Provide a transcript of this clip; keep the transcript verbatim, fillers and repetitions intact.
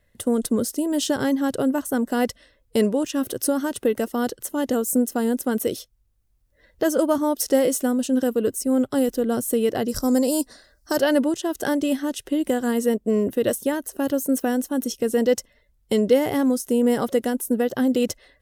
betont muslimische Einheit und Wachsamkeit in Botschaft zur Hadsch-Pilgerfahrt zweitausendzweiundzwanzig. Das Oberhaupt der islamischen Revolution, Ayatollah Sayyid Ali Khamenei, hat eine Botschaft an die Hadsch-Pilgerreisenden für das Jahr zweitausendzweiundzwanzig gesendet, in der er Muslime auf der ganzen Welt einlädt,